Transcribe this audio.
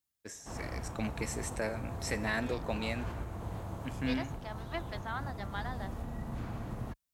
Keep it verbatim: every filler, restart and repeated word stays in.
pues es como que se están cenando, comiendo. Ujú. Vieras que a mí me empezaban a llamar a las